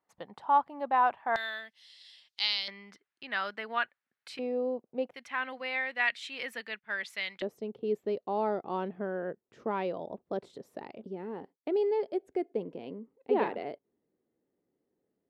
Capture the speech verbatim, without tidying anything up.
been talking about her, and, you know, they want to make the town aware that she is a good person, just in case they are on her trial, let's just say. Yeah. I mean, it's good thinking. I yeah. get it.